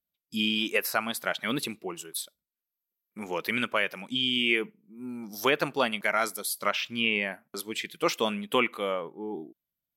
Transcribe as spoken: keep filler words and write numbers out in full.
И это самое страшное, он этим пользуется. Вот, именно поэтому. И в этом плане гораздо страшнее звучит и то, что он не только